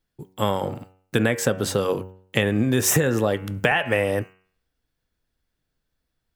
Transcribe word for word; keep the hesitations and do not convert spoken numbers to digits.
um the next episode, and it says like Batman.